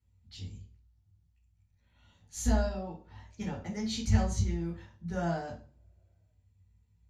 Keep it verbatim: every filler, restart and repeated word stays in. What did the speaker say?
G. So, you know, and then she tells you the